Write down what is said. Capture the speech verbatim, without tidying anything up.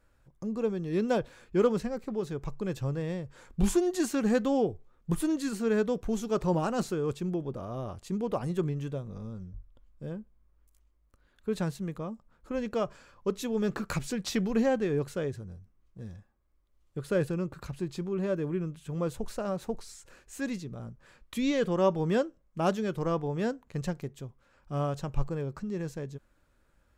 안 그러면요. 옛날 여러분 생각해보세요. 박근혜 전에 무슨 짓을 해도 무슨 짓을 해도 보수가 더 많았어요. 진보보다. 진보도 아니죠. 민주당은. 예? 그렇지 않습니까? 그러니까 어찌 보면 그 값을 지불해야 돼요. 역사에서는. 예. 역사에서는 그 값을 지불해야 돼요. 우리는 정말 속사, 속쓰리지만 뒤에 돌아보면 나중에 돌아보면 괜찮겠죠. 아, 참 박근혜가 큰일 했어야지.